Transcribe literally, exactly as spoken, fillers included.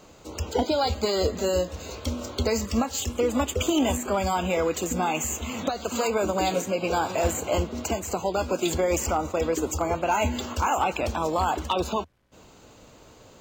I feel like the the there's much there's much peaness going on here, which is nice. But the flavor of the lamb is maybe not as intense to hold up with these very strong flavors that's going on. But I I like it a lot. I was hoping.